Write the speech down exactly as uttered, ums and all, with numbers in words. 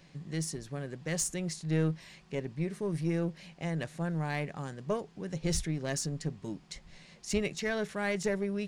This is one of the best things to do. Get a beautiful view and a fun ride on the boat with a history lesson to boot. Scenic Chairlift rides every week